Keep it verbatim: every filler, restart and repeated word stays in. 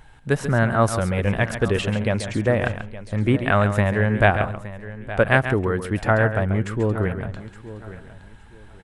This man also made an expedition against Judea, and beat Alexander in battle, but afterwards retired by mutual agreement.